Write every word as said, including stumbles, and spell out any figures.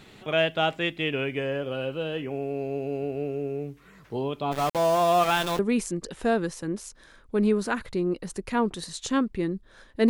Prête à fêter le gai réveillon. Pourtant avoir un... The recent effervescence when he was acting as the Countess's champion and